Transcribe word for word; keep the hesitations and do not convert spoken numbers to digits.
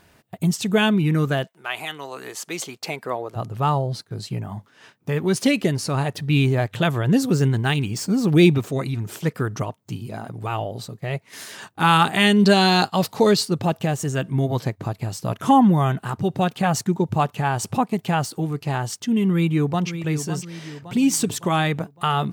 Instagram, you know that my handle is basically Tankerall without the vowels because, you know, it was taken, so I had to be uh, clever. And this was in the nineties, so this is way before even Flickr dropped the uh, vowels, okay? Uh, and, uh, of course, the podcast is at mobile tech podcast dot com. We're on Apple Podcasts, Google Podcasts, Pocket Casts, Overcast, TuneIn Radio, a bunch radio, of places. Radio, Please subscribe. Um,